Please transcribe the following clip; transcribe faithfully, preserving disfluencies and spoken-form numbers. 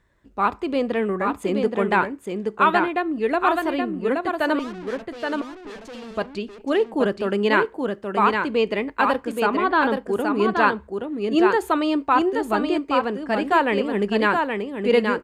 பார்த்திபேந்திரனுடன் சேர்ந்து கொண்டான். அவனிடம் இளவரசரின் முரட்டுத்தனம் பற்றி குறை கூறத் தொடங்கினான். பார்த்திபேந்திரன் அதற்கு சமாதானம் கூற முயன்றான். இந்த சமயம் பார்த்து வந்தியத்தேவன் கரிகாலனை அணுகினான்.